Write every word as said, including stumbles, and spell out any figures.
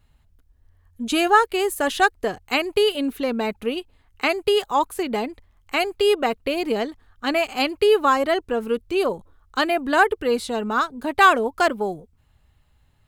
જેવા કે સશક્ત એન્ટી ઇન્ફ્લેમેટરી, એન્ટીઑકિસડન્ટ, એન્ટીબેક્ટેરિયલ અને એન્ટિવાયરલ પ્રવૃત્તિઓ અને બ્લડ પ્રેશરમાં ઘટાડો કરવો.